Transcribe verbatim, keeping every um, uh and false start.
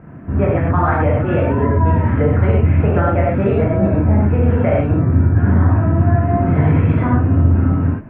Il y avait prendre un café, il y avait le petit le truc, et dans le café, il a dit, c'est assez vite, elle a dit, vous avez vu ça?